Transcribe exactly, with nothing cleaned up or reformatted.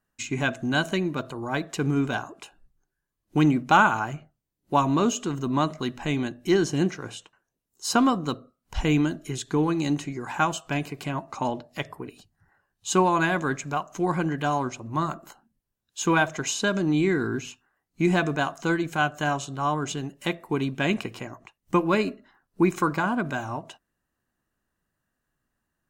you have nothing but the right to move out. When you buy, while most of the monthly payment is interest, some of the payment is going into your house bank account called equity. So on average, about four hundred dollars a month. So after seven years, you have about thirty-five thousand dollars in equity bank account. But wait, we forgot about